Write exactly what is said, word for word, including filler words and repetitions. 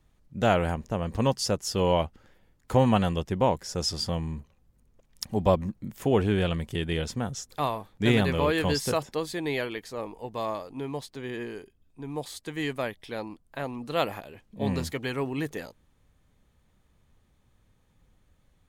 där och hämta. Men på något sätt så kommer man ändå tillbaks. Alltså som... Och bara får hur jävla mycket idéer som helst. Ja, det, är men ändå det var ju, konstigt. Vi satte oss ju ner liksom och bara, nu måste vi nu måste vi ju verkligen ändra det här. Om mm. det ska bli roligt igen.